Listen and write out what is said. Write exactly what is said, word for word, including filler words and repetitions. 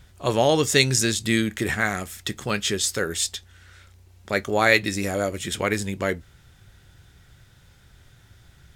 of all the things this dude could have to quench his thirst, like, why does he have apple juice? Why doesn't he buy